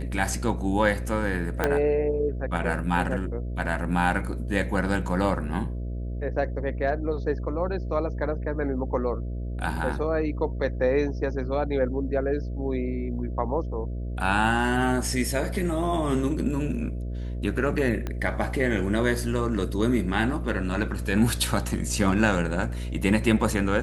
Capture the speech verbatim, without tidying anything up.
El clásico cubo esto de, de para, Eh, para exacto, armar, exacto. para armar de acuerdo al color, ¿no? Exacto, que quedan los seis colores, todas las caras quedan del mismo color. Ajá. Eso hay competencias, eso a nivel mundial es muy, muy famoso. Ah, sí, sabes que no, nunca, nun- yo creo que capaz que alguna vez lo, lo tuve en mis manos, pero no le presté mucho atención, la verdad. ¿Y tienes tiempo haciendo eso?